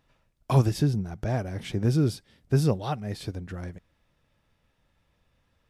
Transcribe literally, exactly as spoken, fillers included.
Oh, this isn't that bad, actually. This is this is a lot nicer than driving.